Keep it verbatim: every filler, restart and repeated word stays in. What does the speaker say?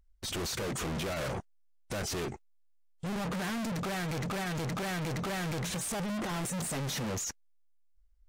To escape from jail. That's it. You are grounded, grounded, grounded, grounded, grounded for seven thousand centuries.